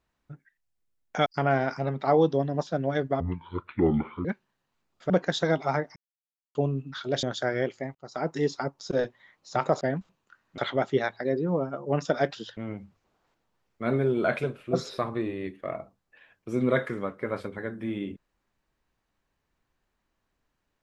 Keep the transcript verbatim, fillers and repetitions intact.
أ- انا انا متعود وانا مثلا واقف بعمل بعمل أكل ولا حاجة. حاجه، فبقى اشغل حاجه تكون خلاشي شغال، فاهم؟ فساعات ايه، ساعات ساعات فاهم، بروح بقى فيها الحاجه دي و- وانسى الاكل. مم. مع إن الأكل بفلوس يا بس صاحبي، فلازم نركز بعد كده عشان الحاجات دي